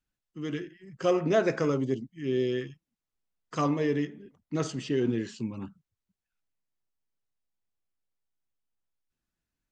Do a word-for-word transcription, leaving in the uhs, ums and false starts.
Böyle kal, nerede kalabilirim? Ee, kalma yeri nasıl bir şey önerirsin bana?